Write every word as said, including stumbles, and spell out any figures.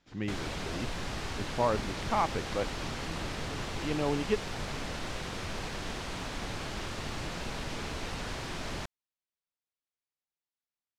me this week as far as this topic, but you know, when you get